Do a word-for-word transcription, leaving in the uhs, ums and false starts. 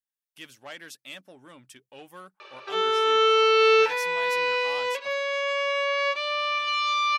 gives riders ample room to over or undershoot, maximizing their odds of